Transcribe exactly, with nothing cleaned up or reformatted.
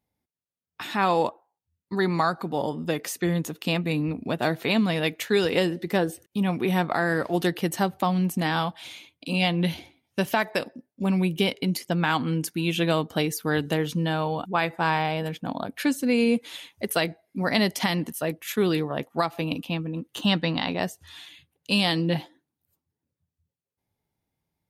how remarkable the experience of camping with our family like truly is, because, you know, we have our older kids have phones now. And the fact that when we get into the mountains, we usually go to a place where there's no Wi-Fi, there's no electricity. It's like we're in a tent. It's like truly we're like roughing it camping, camping, I guess. And